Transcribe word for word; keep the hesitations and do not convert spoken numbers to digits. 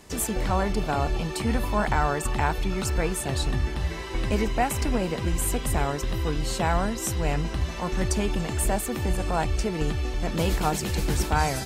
to see color develop in two to four hours after your spray session. It is best to wait at least six hours before you shower, swim, or partake in excessive physical activity that may cause you to perspire.